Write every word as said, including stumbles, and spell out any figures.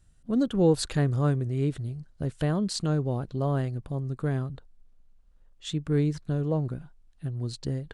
When the dwarfs came home in the evening, they found Snow White lying upon the ground. She breathed no longer and was dead.